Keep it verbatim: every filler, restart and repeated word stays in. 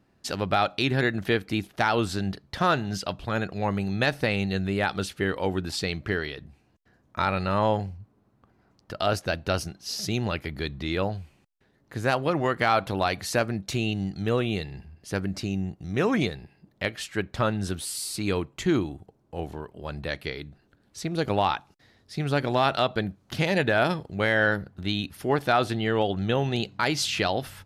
of about eight hundred fifty thousand tons of planet-warming methane in the atmosphere over the same period. I don't know. To us, that doesn't seem like a good deal, because that would work out to like seventeen million, seventeen million extra tons of C O two over one decade. Seems like a lot. Seems like a lot up in Canada, where the four thousand year old Milne ice shelf